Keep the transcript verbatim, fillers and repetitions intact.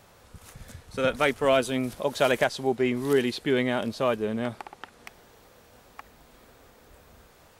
So that vaporising oxalic acid will be really spewing out inside there now.